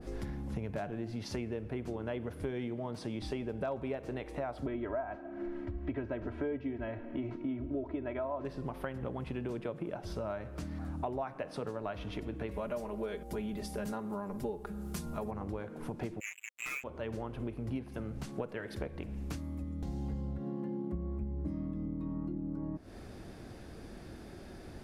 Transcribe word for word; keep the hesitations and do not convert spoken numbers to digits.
thing about it is you see them people when they refer you on, so you see them, they'll be at the next house where you're at because they've referred you, and they, you, you walk in, they go, oh, this is my friend, I want you to do a job here. So I like that sort of relationship with people. I don't want to work where you're just a number on a book. I want to work for people what they want, and we can give them what they're expecting.